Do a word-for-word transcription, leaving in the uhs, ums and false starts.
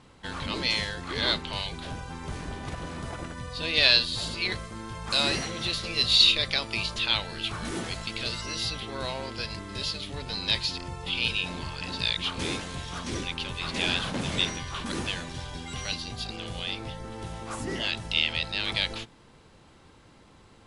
Here, come here. Yeah, punk. So yes, here, uh, you just need to check out these towers real quick, because this is where all the, this is where the next painting lies, actually. I'm gonna kill these guys before they make them, their presence annoying. God damn it, now we got...